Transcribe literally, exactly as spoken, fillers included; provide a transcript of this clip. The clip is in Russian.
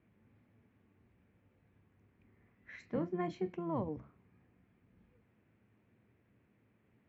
что значит лол